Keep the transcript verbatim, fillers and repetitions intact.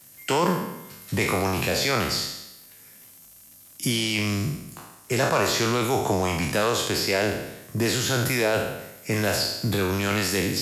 de comunicaciones. Y él apareció luego como invitado especial de su santidad en las reuniones del